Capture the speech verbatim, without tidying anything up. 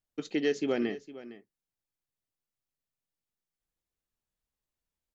उसके जैसी बने।